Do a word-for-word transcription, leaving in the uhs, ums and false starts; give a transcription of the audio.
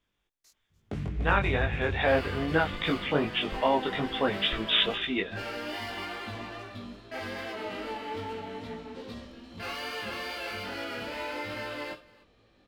Nadia had had enough complaints of all the complaints from Sophia.